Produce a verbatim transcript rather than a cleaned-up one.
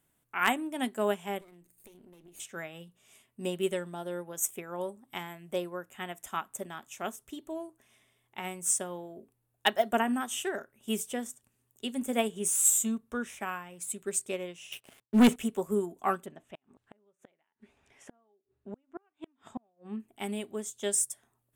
I'm going to go ahead and think maybe stray. Maybe their mother was feral and they were kind of taught to not trust people. And so, but I'm not sure. He's just, even today, he's super shy, super skittish with people who aren't in the family. I will say that. So we brought him home and it was just